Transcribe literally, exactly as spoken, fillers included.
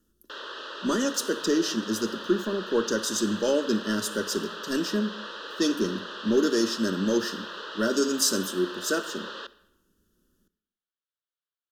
My expectation is that the prefrontal cortex is involved in aspects of attention, thinking, motivation, and emotion, rather than sensory perception.